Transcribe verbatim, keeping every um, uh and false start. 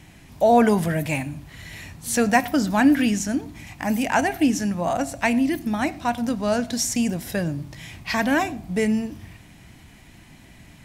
all over again. So that was one reason. And the other reason was I needed my part of the world to see the film. Had I been